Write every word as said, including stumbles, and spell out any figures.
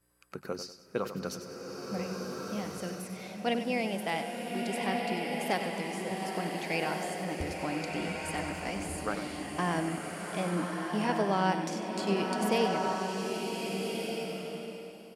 because it often doesn't. Right. Yeah. So it's, what I'm hearing is that we just have to accept that there's, that there's going to be trade-offs and that there's going to be sacrifice. Right. Um, and you have a lot to, to say here.